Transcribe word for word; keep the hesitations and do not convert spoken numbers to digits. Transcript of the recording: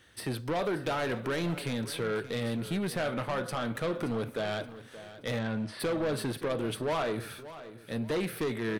His brother died of brain cancer, and he was having a hard time coping with that, and so was his brother's wife, and they figured